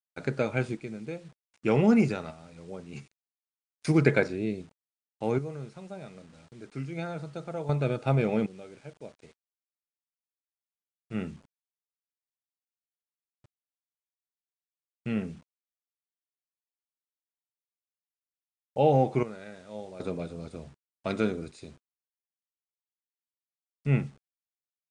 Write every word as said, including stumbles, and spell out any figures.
낫겠다고 할 수 있겠는데 영원이잖아. 영원히. 죽을 때까지. 어 이거는 상상이 안 간다. 근데 둘 중에 하나를 선택하라고 한다면 밤에 영원히 못 나기를 할 것 같아. 음, 음. 어, 어, 그러네. 어, 맞아, 맞아, 맞아. 완전히 그렇지. 음,